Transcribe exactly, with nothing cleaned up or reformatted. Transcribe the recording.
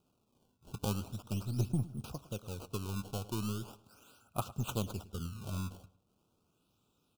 Also das ganze Leben im Fachwerkhaus verloren, seitdem ich achtundzwanzig bin. Und